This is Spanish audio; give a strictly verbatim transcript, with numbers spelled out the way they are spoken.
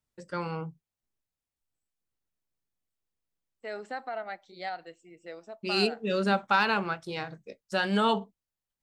Es como, Se usa para maquillar, decir, se usa sí, para. se usa para maquillarte. O sea, no